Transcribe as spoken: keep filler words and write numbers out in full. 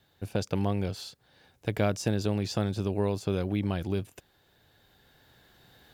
manifest among us, that God sent his only Son into the world so that we might live